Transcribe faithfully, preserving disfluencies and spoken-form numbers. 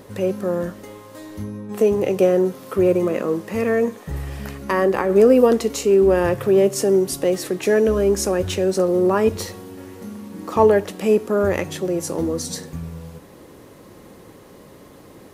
paper thing again, creating my own pattern. And I really wanted to uh, create some space for journaling, so I chose a light colored paper. Actually, it's almost